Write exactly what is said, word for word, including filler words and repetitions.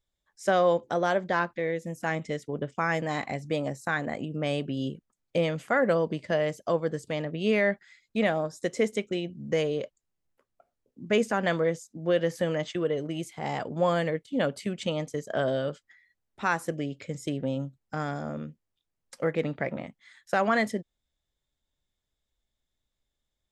So a lot of doctors and scientists will define that as being a sign that you may be infertile, because over the span of a year, you know, statistically, they, based on numbers, would assume that you would at least have one or, you know, two chances of possibly conceiving um, or getting pregnant. So I wanted to